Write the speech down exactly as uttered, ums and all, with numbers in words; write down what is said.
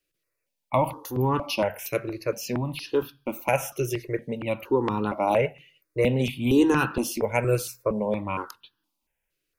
Auch Dworaks Habilitationsschrift befasste sich mit Miniaturmalerei, nämlich jener des Johannes von Neumarkt.